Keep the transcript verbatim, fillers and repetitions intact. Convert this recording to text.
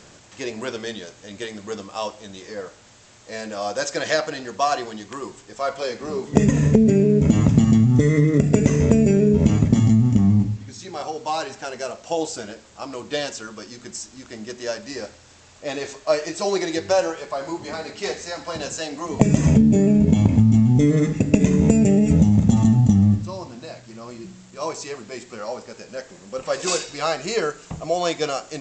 getting rhythm in you and getting the rhythm out in the air. And uh, that's going to happen in your body when you groove. If I play a groove, you can see my whole body's kind of got a pulse in it. I'm no dancer, but you could you can get the idea. And if uh, it's only going to get better if I move behind the kit. Say I'm playing that same groove. It's all in the neck, you know. You, you always see every bass player always got that neck movement. But if I do it behind here, I'm only going to